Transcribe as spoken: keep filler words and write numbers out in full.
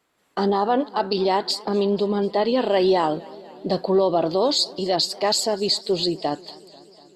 Anaven abillats amb indumentària reial, de color verdós i d'escassa vistositat.